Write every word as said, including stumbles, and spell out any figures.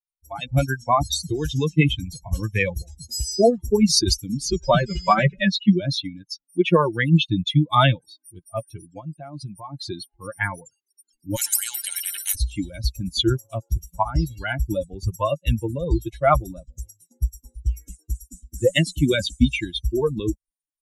five hundred box storage locations are available. Four hoist systems supply the five S Q S units, which are arranged in two aisles with up to one thousand boxes per hour. One rail-guided S Q S can serve up to five rack levels above and below the travel level. The S Q S features four load